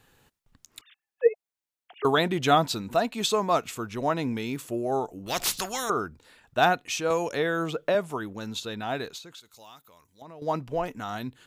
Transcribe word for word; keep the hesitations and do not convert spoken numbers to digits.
Randy Johnson, thank you so much for joining me for What's the Word? That show airs every Wednesday night at six o'clock on one oh one point nine